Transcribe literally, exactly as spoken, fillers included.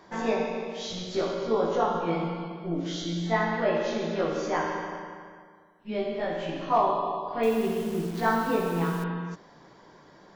见十九座状元，五十三位至右相。元的举后，窥陵与张燕娘。